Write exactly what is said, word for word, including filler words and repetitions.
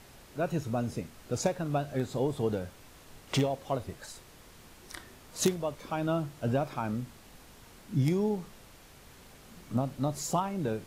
That is one thing. The second one is also the geopolitics. Think about China at that time. You not not sign the